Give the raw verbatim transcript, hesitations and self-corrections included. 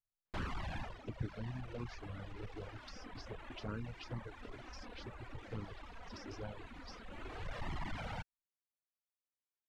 The prevailing notion of lives is that vagina childbirths should be preferred to cesareans.